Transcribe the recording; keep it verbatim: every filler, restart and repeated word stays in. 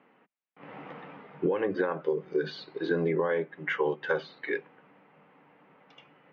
One example of this is in the riot control test kit.